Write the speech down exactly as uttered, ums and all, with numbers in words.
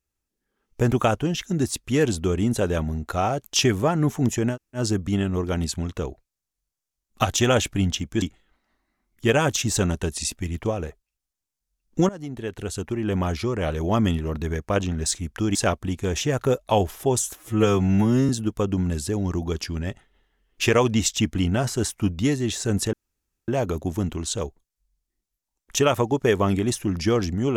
Pentru că atunci când îți pierzi dorința de a mânca, ceva nu funcționează bine în organismul tău. Același principiu era și sănătății spirituale. Una dintre trăsăturile majore ale oamenilor de pe paginile Scripturii se aplică și ea că au fost flămânzi după Dumnezeu în rugăciune și erau disciplinați să studieze și să înțeleagă cuvântul său. Ce l-a făcut pe evanghelistul George Mueller